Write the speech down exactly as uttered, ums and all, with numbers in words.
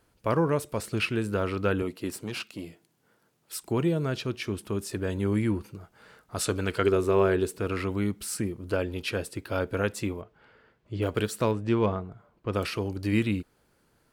Пару раз послышались даже далекие смешки. Вскоре я начал чувствовать себя неуютно, особенно когда залаяли сторожевые псы в дальней части кооператива. Я привстал с дивана, подошел к двери.